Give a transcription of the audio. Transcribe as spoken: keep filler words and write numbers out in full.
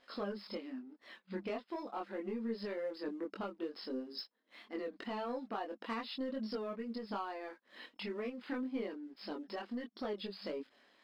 close to him, forgetful of her new reserves and repugnances, and impelled by the passionate absorbing desire to wring from him some definite pledge of safety.